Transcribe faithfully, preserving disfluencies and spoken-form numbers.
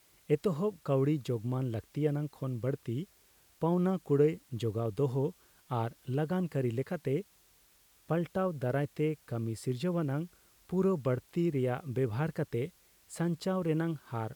ᱮᱛᱚᱦᱚᱵ ᱠᱟᱹᱣᱰᱤ ᱡᱳᱜᱢᱟᱱ ᱞᱟᱹᱠᱛᱤᱭᱟᱱᱟᱜ ᱠᱷᱚᱱ ᱵᱟᱹᱲᱛᱤ ᱯᱟᱣᱱᱟ ᱠᱩᱲᱟᱹᱭ ᱡᱚᱜᱟᱣ ᱫᱚᱦᱚ ᱟᱨ ᱞᱟᱜᱟᱱ ᱠᱟᱹᱨᱤ ᱞᱮᱠᱟᱛᱮ ᱯᱟᱞᱴᱟᱣ ᱫᱟᱨᱟᱭᱛᱮ ᱠᱟᱹᱢᱤ ᱥᱤᱨᱡᱟᱹᱣ ᱟᱱᱟᱜ ᱯᱩᱨᱟᱹ ᱵᱟᱹᱲᱛᱤ ᱨᱮᱭᱟᱜ ᱵᱮᱣᱦᱟᱨ ᱠᱟᱛᱮ ᱥᱟᱧᱪᱟᱣ ᱨᱮᱱᱟᱜ ᱦᱟᱨ